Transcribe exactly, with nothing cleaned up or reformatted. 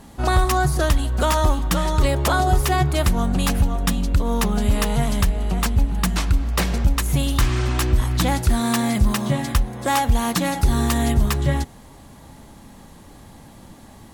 My whole soul go, the power set there for me, oh yeah. See, like your time, oh, life like your time, oh.